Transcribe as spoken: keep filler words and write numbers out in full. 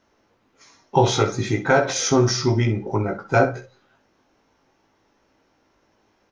Els certificats són sovint connectat